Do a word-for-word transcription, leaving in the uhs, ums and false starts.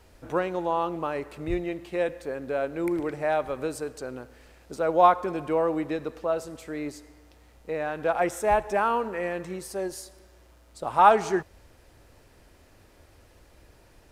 Bring along my communion kit and uh, knew we would have a visit. And uh, as I walked in the door, we did the pleasantries. And uh, I sat down and he says, "So how's your